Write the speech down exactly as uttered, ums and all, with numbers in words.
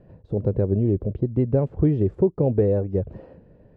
sont intervenus les pompiers d'Edin, Fruges et Fauquembergues.